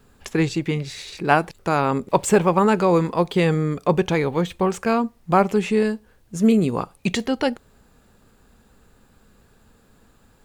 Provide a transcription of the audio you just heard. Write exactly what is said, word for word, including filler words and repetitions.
czterdzieści pięć lat, ta obserwowana gołym okiem obyczajowość polska bardzo się zmieniła. I czy to tak